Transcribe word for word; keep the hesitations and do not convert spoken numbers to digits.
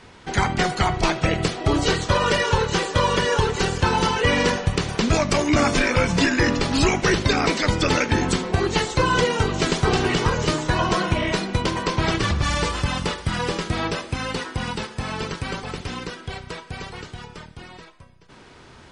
Капи-капати. Участковый, участковый, участковый. Вот он нации разделить, жопой танк остановить. Участковый, участковый, участковый.